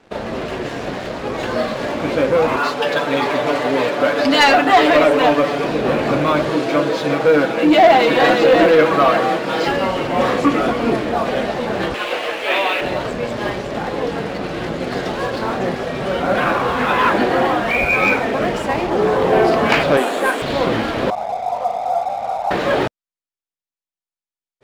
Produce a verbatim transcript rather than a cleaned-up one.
No, no, no. The Michael Johnson of Earth. Yeah, yeah, yeah. Very upright.